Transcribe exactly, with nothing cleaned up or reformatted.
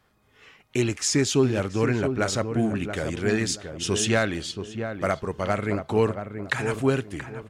El exceso de ardor en la plaza pública y redes sociales para propagar rencor cala fuerte.